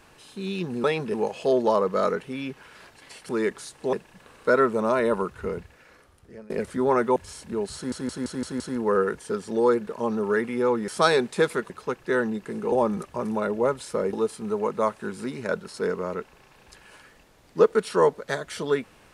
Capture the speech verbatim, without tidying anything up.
He knew a whole lot about it. He explained it better than I ever could. And if you want to go, you'll see, see, see, see, see, see where it says Lloyd on the radio. You scientifically click there and you can go on, on my website, listen to what Doctor Z had to say about it. Lipotrope actually